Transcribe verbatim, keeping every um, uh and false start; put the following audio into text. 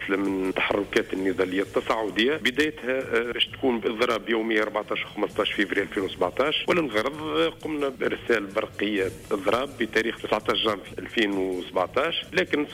من تحركات النضاليه التصاعديه بدايتها باش تكون باضراب يومي أربعة عشر خمسة عشر فبراير ألفين وسبعطاش، وللغرض قمنا بارسال برقيه اضراب بتاريخ تسعة عشر جانفي ألفين وسبعطاش، لكن